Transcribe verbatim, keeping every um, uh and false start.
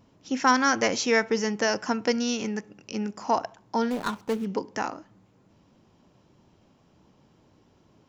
He found out that she represented a company in the in court only after he booked out